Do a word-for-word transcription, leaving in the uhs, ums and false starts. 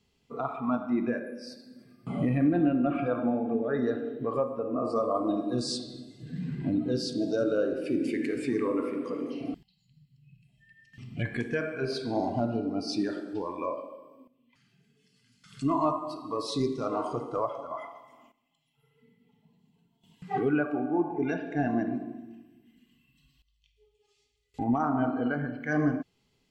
أحمد ديدات. يهمنا الناحية الموضوعية بغض النظر عن الاسم. الاسم ده لا يفيد في كثير ولا في قليل. الكتاب اسمه هل المسيح هو الله؟ نقط بسيطة ناخدها واحدة واحدة. يقول لك وجود إله كامل، ومعنى الإله الكامل